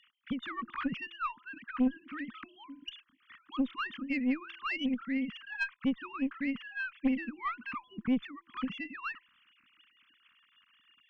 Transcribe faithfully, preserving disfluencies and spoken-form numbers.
Give you increase, it will increase, it will increase,